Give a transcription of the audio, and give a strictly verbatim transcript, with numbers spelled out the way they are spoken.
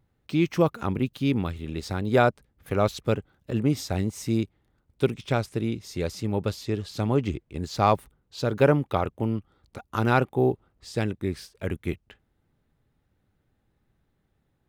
کی چھُ اکھ امریکی مٲہِر لسانیات، فلاسفر، علمی ساینسی، ترکشاستری، سیاسی مبصر، سمٲجی انصاف، سرگرم کارکُن تہٕ انارکو سینڈکلسٹ ایڈووکیٹ۔